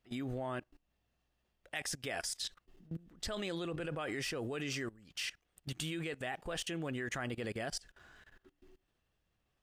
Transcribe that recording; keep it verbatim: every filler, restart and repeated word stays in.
You want X guest. Tell me a little bit about your show. What is your reach? Do you get that question when you're trying to get a guest?